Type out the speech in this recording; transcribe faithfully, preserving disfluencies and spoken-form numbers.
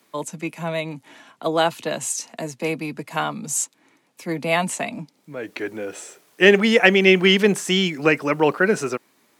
to becoming a leftist as Baby becomes through dancing. My goodness. And we, I mean, and we even see like liberal criticism.